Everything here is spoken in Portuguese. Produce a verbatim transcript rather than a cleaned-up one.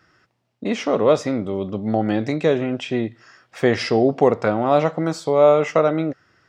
E chorou, assim, do, do momento em que a gente fechou o portão, ela já começou a choramingar.